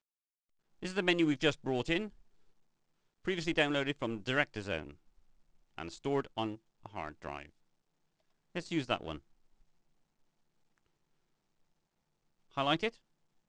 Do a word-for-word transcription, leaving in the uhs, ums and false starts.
This is the menu we've just brought in, previously downloaded from Director Zone and stored on a hard drive. Let's use that one. Highlight it,